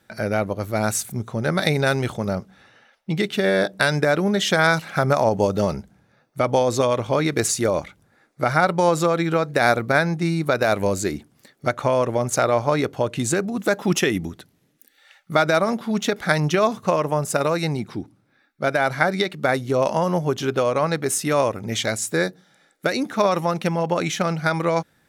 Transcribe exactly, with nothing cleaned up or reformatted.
در واقع وصف میکنه، من عیناً میخونم. میگه که اندرون شهر همه آبادان و بازارهای بسیار و هر بازاری را دربندی و دروازه‌ای و کاروانسراهای پاکیزه بود و کوچه‌ای بود و در آن کوچه پنجاه کاروانسرای نیکو و در هر یک بیاعان و حجرداران بسیار نشسته و این کاروان که ما با ایشان همراه